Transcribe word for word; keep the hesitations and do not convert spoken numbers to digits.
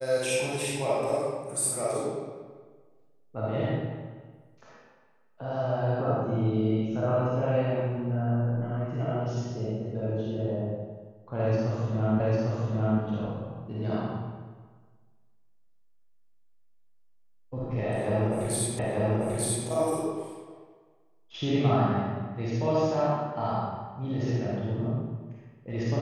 Eh, cinquanta cinquanta in questo caso? Va bene. Eh, guardi, farò entrare un- una monetina all'assistente per decidere quale risposta di, man- la risposta di managgio vediamo. Ok, Vediamo allora, il risu- vediamo il risultato. ci rimane risposta A milleseiotrentuno e risposta